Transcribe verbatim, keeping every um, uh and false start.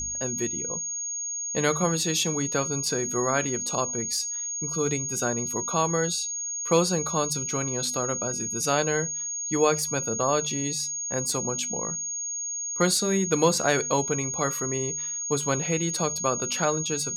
and video. In our conversation, we delved into a variety of topics, including designing for commerce, pros and cons of joining a startup as a designer, U X methodologies, and so much more. Personally, the most eye-opening part for me was when Haiti talked about the challenges of